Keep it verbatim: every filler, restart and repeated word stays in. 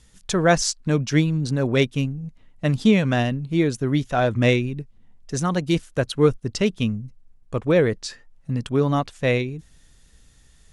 To rest, no dreams, no waking, and here, man, here's the wreath I've made. 'Tis not a gift that's worth the taking, but wear it, and it will not fade.